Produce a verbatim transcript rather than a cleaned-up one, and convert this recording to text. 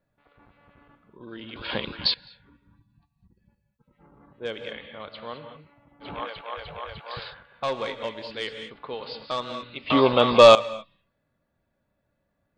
Repaint. There we go. Now let's run. Oh wait, obviously, of course. Um, if you remember